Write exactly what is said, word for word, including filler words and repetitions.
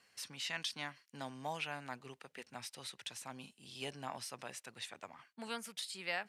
miesięcznie, no może na grupę piętnaście osób czasami jedna osoba jest tego świadoma. Mówiąc uczciwie,